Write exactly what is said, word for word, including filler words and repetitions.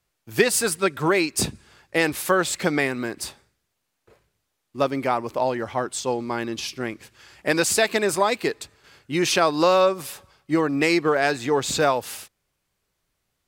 This is the great and first commandment, loving God with all your heart, soul, mind, and strength. And the second is like it. You shall love your neighbor as yourself.